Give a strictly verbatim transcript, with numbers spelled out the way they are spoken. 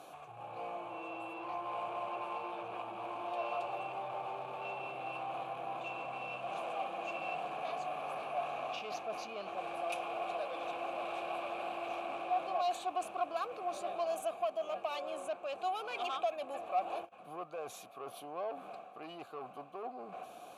Чи з пацієнтом? Я думаю, що без проблем, тому що коли заходила пані, запитувала, ніхто не був проти. В Одесі працював, приїхав додому.